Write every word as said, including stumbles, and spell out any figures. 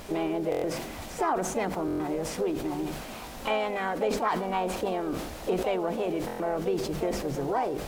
man, that was sort of simple, man. He was sweet, man. And uh, they stopped and asked him if they were headed to Myrtle Beach, if this was the way.